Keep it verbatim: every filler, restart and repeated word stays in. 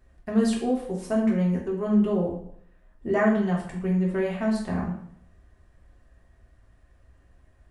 a most awful thundering at the run door, loud enough to bring the very house down.